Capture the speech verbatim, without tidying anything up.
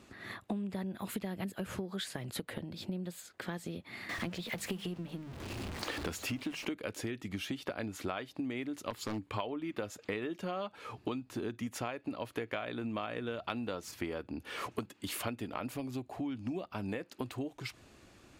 um dann auch wieder ganz euphorisch sein zu können. Ich nehme das quasi eigentlich als gegeben hin. Das Titelstück erzählt die Geschichte eines leichten Mädels auf Sankt Pauli, das älter und äh, die Zeiten auf der geilen Meile anders werden. Und ich fand den Anfang so cool, nur Annette und hochgesprochen